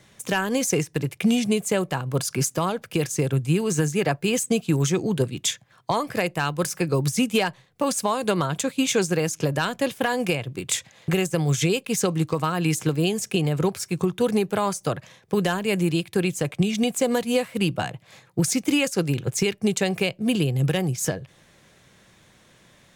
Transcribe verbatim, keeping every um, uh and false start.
Strani se izpred knjižnice v Taborski stolp, kjer se je rodil, zazira pesnik Jože Udovič. Onkraj taborskega obzidja pa v svojo domačo hišo zre skladatelj Fran Gerbič. Gre za može, ki so oblikovali slovenski in evropski kulturni prostor, poudarja direktorica knjižnice Marija Hribar. Vsi trije so delo Cerkničanke Milene Braniselj.